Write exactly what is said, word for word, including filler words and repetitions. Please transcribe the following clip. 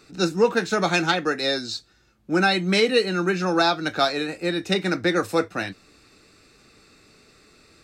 The real quick story behind Hybrid is when I made it in original Ravnica, it, it had taken a bigger footprint.